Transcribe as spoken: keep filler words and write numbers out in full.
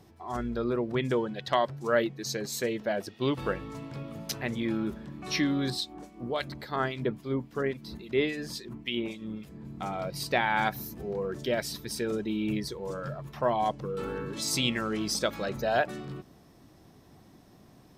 on the little window in the top right that says save as a blueprint, and you choose what kind of blueprint it is, being uh, staff or guest facilities or a prop or scenery, stuff like that.